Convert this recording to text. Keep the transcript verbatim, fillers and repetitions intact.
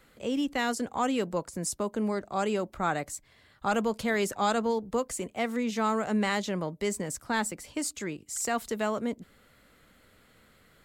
eighty thousand audiobooks and spoken word audio products. Audible carries Audible books in every genre imaginable: business, classics, history, self-development.